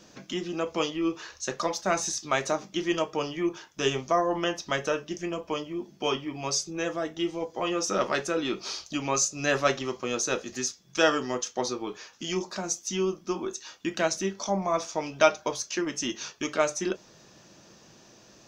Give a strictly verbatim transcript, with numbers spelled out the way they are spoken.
given up on you, circumstances might have given up on you, the environment might have given up on you, but you must never give up on yourself. I tell you, you must never give up on yourself. It is very much possible. You can still do it. You can still come out from that obscurity. You can still